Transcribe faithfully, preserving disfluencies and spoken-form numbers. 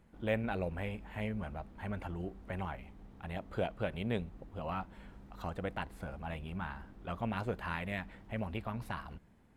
เล่นอารมณ์ให้ให้เหมือนแบบให้มันทะลุไปหน่อยอันนี้เผื่อเผื่อนิดนึงเผื่อว่าเขาจะไปตัดเสริมอะไรอย่างนี้มาแล้วก็มาร์คสุดท้ายเนี่ยให้มองที่กล้องสาม